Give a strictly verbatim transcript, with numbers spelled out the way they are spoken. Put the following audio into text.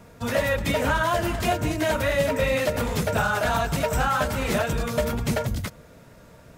पूरे बिहार के दिनवे में तू तारा दिखा दिहलू।